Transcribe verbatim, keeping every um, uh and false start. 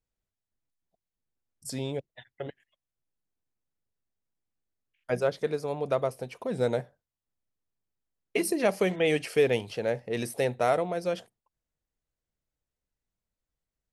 Sim, mas eu acho que eles vão mudar bastante coisa, né? Esse já foi meio diferente, né? Eles tentaram, mas eu acho que.